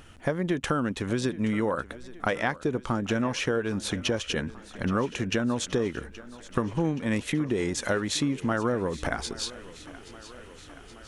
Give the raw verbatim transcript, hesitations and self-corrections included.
Having determined to visit New York, I acted upon General Sheridan's suggestion and wrote to General Stager, from whom in a few days I received my railroad passes.